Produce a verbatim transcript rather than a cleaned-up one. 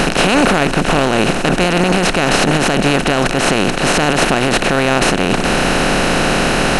King cried Capoli, abandoning his guests and his idea of delicacy to satisfy his curiosity.